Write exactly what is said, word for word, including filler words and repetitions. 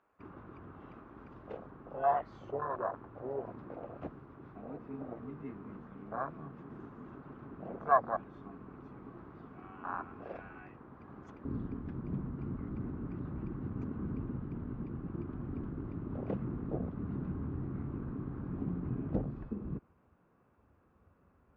Ah, sono da porra. Ontem eu me dei lá no trabalho.